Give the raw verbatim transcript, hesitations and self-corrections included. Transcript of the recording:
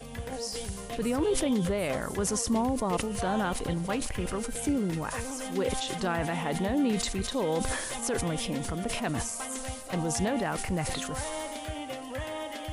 For the only thing there was a small bottle done up in white paper with sealing wax, which, Diva had no need to be told, certainly came from the chemist's, and was no doubt connected with